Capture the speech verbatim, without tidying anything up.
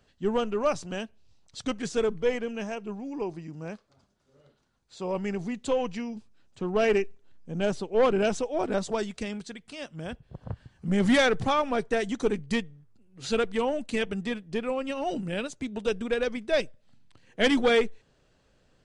You're under us, man. Scripture said obey them to have the rule over you, man. So, I mean, if we told you to write it and that's an order, that's an order. That's why you came into the camp, man. I mean, if you had a problem like that, you could have did set up your own camp and did it, did it on your own, man. There's people that do that every day. Anyway,